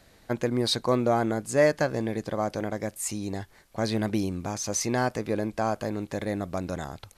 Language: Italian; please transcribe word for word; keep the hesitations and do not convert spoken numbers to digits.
Durante il mio secondo anno a Zeta venne ritrovata una ragazzina, quasi una bimba, assassinata e violentata in un terreno abbandonato.